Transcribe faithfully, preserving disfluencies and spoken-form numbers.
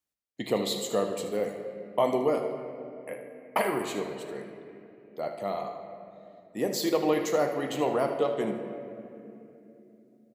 Become a subscriber today on the web at Irish Illustrated dot com. The N C double A track regional wrapped up in